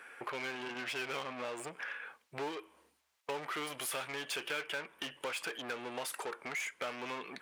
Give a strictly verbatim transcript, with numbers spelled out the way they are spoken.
Bu konuyla ilgili bir şey demem lazım. Bu Tom Cruise bu sahneyi çekerken ilk başta inanılmaz korkmuş. Ben bunun